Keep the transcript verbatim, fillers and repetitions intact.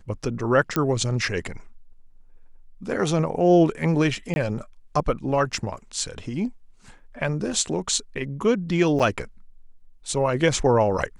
But the director was unshaken. "There's an old English inn up at Larchmont," said he, "and this looks a good deal like it. So I guess we're all right."